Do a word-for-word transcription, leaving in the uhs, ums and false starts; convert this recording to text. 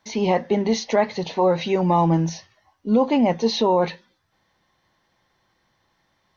He had been distracted for a few moments, looking at the sword.